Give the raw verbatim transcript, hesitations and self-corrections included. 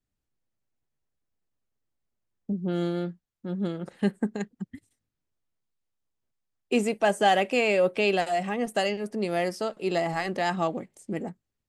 Ujú, ujú. Y si pasara que, ok, la dejan estar en este universo y la dejan entrar a Hogwarts, ¿verdad?